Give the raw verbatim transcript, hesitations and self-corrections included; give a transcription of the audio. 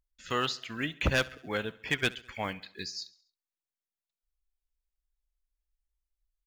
First, recap where the pivot point is.